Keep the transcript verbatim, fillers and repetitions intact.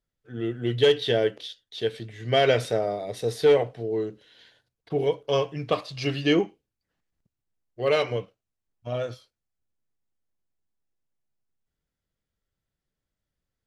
le, le gars qui a, qui, qui a fait du mal à sa, à sa sœur pour, euh, pour un- une partie de jeu vidéo. Voilà, moi. Ouais,